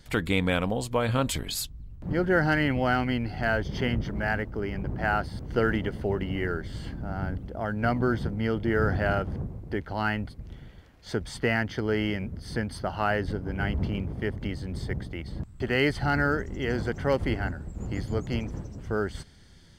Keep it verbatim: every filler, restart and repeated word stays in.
After game animals by hunters. Mule deer hunting in Wyoming has changed dramatically in the past thirty to forty years. Uh, our numbers of mule deer have declined substantially in, since the highs of the nineteen fifties and sixties. Today's hunter is a trophy hunter. He's looking for